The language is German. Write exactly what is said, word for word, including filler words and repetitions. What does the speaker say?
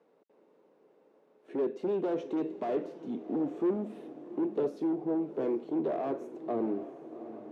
Für Tilda steht bald die U fünf Untersuchung beim Kinderarzt an.